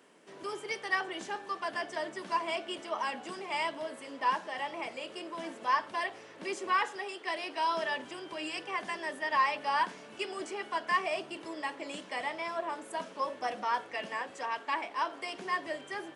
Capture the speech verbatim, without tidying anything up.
दूसरी तरफ ऋषभ को पता चल चुका है कि जो अर्जुन है वो जिंदा करण है, लेकिन वो इस बात पर विश्वास नहीं करेगा और अर्जुन को ये कहता नजर आएगा कि मुझे पता है कि तू नकली करण है और हम सबको बर्बाद करना चाहता है। अब देखना दिलचस्प